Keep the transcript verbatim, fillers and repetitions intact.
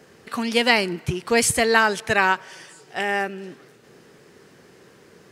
con gli eventi. Questa è l'altra ehm,